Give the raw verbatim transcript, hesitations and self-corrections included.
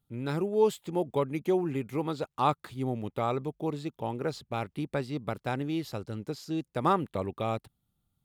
نہرو اوس تِمَو گۄڈٕنِکٮ۪و لیڈرَو منٛزٕ اکھ یِمَو مُطالبہٕ کوٚر زِ کانگریس پارٹی پَزِ برطانوی سلطنتس سۭتۍ تمام تعلقات